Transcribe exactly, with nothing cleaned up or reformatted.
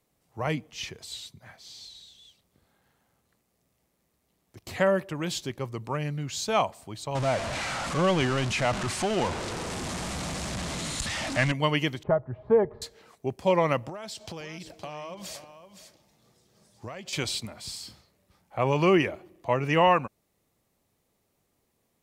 righteousness. The characteristic of the brand new self. We saw that earlier in chapter four. And then when we get to chapter six, we'll put on a breastplate of righteousness. Hallelujah. Part of the armor.